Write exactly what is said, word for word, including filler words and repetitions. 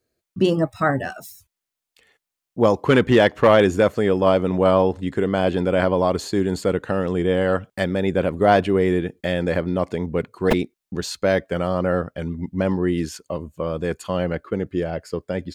being a part of? Well, Quinnipiac Pride is definitely alive and well. You could imagine that I have a lot of students that are currently there and many that have graduated, and they have nothing but great respect and honor and memories of uh, their time at Quinnipiac. So thank you